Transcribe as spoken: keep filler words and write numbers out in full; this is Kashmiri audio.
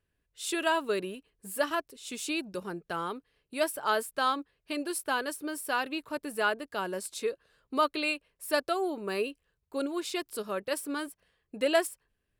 شُراہ ؤری زٕ ہتھ شُشیت دۄہَن تام، یۄس از تام ہندوستانس منٛز ساروٕے کھۄتہٕ زیادٕ کالس چھِ، مۄکلے ستووُہ مئی کُنوُہ شیتھ ژُہأٹھس منٛز دِلس۔